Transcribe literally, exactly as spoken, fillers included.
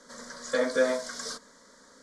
Same thing.